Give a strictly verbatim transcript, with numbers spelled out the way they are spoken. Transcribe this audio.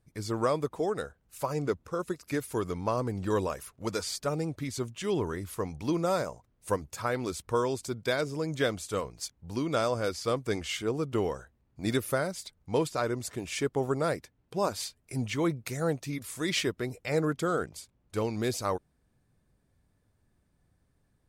is around the corner. Find the perfect gift for the mom in your life with a stunning piece of jewelry from Blue Nile. From timeless pearls to dazzling gemstones, Blue Nile has something she'll adore. Need it fast? Most items can ship overnight. Plus, enjoy guaranteed free shipping and returns. Don't miss our